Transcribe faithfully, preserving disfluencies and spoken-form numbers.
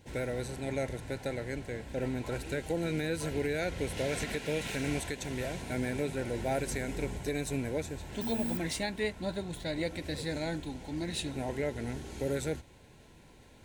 pero a veces no la respeta la gente. Pero mientras esté con las medidas de seguridad, pues ahora sí que todos tenemos que chambear. También los de los bares y antros tienen sus negocios. ¿Tú como comerciante no te gustaría que te cerraran tu comercio? No, claro que no. Por eso